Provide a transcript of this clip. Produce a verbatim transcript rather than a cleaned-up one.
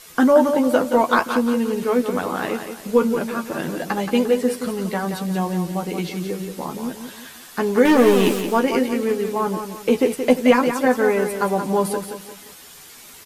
And all the things that brought actual meaning and joy to my life wouldn't have happened. And I think this is coming down to knowing what it is you really want. And really, what it is you really want, if it's if the answer ever is, I want more success,